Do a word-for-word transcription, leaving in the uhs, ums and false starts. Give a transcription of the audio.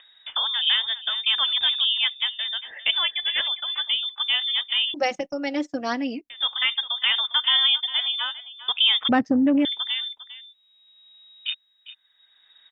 वैसे तो मैंने सुना नहीं है, बात सुन लोगे।